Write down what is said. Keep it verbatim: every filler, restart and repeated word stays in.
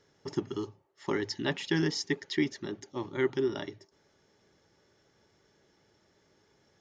notable for its naturalistic treatment of urban light.